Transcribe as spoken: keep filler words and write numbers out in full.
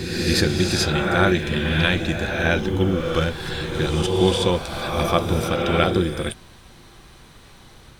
di servizi sanitari che United Health Group, che l'anno scorso ha fatto un fatturato di